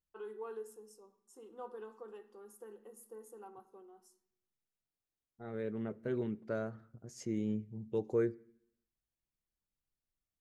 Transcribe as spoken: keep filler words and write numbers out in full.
Pero igual es eso. Sí, no, pero es correcto. Este, este es el Amazonas. A ver, una pregunta así un poco